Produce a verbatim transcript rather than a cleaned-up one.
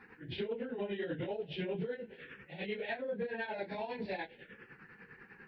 your children, one of your adult children? Have you ever been out of contact